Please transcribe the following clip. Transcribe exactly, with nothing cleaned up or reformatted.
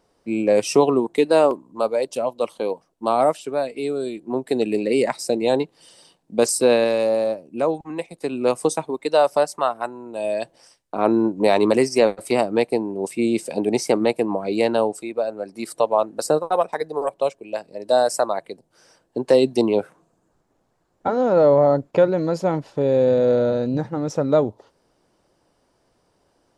الشغل وكده ما بقتش افضل خيار. ما اعرفش بقى ايه ممكن اللي نلاقيه احسن يعني. بس آه، لو من ناحية الفسح وكده فاسمع عن آه، عن يعني ماليزيا فيها اماكن، وفي في اندونيسيا اماكن معينة، وفي بقى المالديف طبعا. بس انا طبعا الحاجات دي ما رحتهاش كلها يعني، ده سمع كده. انت ايه الدنيا؟ انا لو هتكلم مثلا في ان احنا مثلا لو